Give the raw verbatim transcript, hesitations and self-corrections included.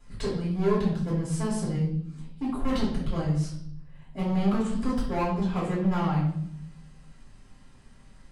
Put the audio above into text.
Instantly yielding to the necessity, he quitted the place, and mingled with the throng that hovered nigh.